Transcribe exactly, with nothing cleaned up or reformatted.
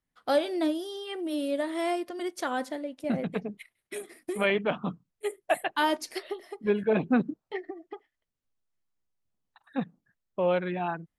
अरे नहीं, ये मेरा है, ये तो मेरे चाचा लेके आए थे। वही तो। आजकल। बिल्कुल। और यार